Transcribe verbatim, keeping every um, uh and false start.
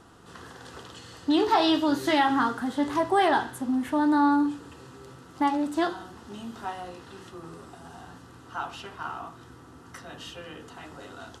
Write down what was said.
名牌衣服虽然好，可是太贵了，怎么说呢？来，日秋。名牌衣服呃好是好，可是太贵了。